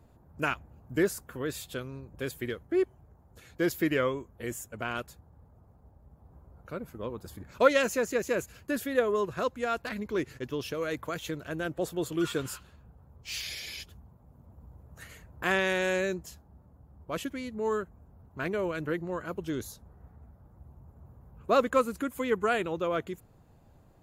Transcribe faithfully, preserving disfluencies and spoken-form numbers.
Now, this question, this video, beep, this video is about, I kind of forgot what this video, oh yes, yes, yes, yes, this video will help you out technically. It will show a question and then possible solutions. Shh. And why should we eat more mango and drink more apple juice? Well, because it's good for your brain, although I keep